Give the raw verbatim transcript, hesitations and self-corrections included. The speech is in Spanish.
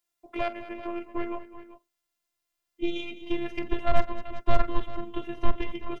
claves dentro del juego. Y tienes que empezar a consultar los puntos estratégicos